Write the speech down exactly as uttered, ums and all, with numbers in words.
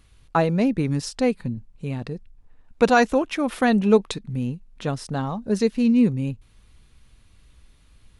"I may be mistaken," he added, "but I thought your friend looked at me just now as if he knew me."